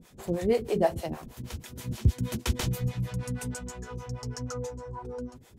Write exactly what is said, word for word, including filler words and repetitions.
projet et d'affaires.